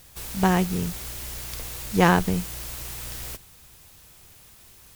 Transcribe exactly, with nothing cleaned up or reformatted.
valle, llave.